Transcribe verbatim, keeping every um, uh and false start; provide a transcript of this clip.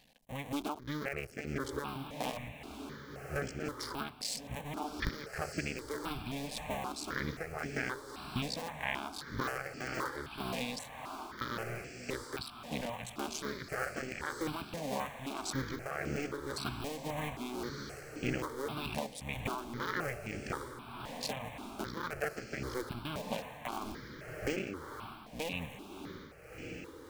We, we don't do anything. There's no, um, there's no tricks. We don't pay a company to give reviews for us or anything like that. These are asked by our employees. Um, if this, you know, especially if you're happy with your work, yes, would you mind leaving us a Google review? You know, it really helps me during my review time. So, there's a lot of different things we can do, but, um, being, being,